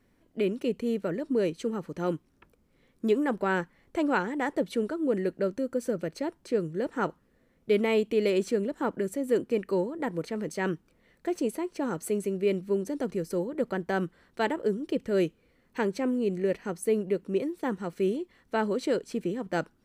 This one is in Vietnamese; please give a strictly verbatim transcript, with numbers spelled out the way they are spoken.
đến kỳ thi vào lớp mười trung học phổ thông. Những năm qua, Thanh Hóa đã tập trung các nguồn lực đầu tư cơ sở vật chất, trường, lớp học. Đến nay, tỷ lệ trường lớp học được xây dựng kiên cố đạt một trăm phần trăm. Các chính sách cho học sinh sinh viên vùng dân tộc thiểu số được quan tâm và đáp ứng kịp thời. Hàng trăm nghìn lượt học sinh được miễn giảm học phí và hỗ trợ chi phí học tập.